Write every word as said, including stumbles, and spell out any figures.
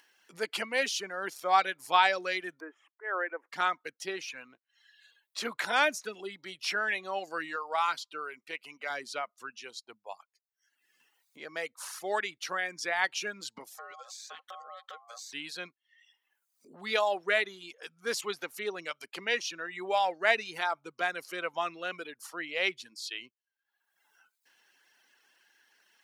The commissioner thought it violated the spirit of competition to constantly be churning over your roster and picking guys up for just a buck. You make forty transactions before the second week of the season. We already, this was the feeling of the commissioner, you already have the benefit of unlimited free agency.